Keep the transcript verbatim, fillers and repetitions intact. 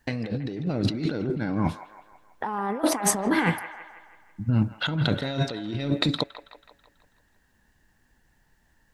Ăn đỉnh điểm là chỉ biết từ lúc nào không? À, lúc sáng sớm hả? Ừ. Không, thật ra tùy theo cái